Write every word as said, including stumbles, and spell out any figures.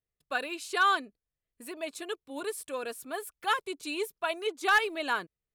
پریشان ز مےٚ چھنہٕ پورٕ سٹورس منٛز کانٛہہ تہ چیز پننہ جایہ میلان۔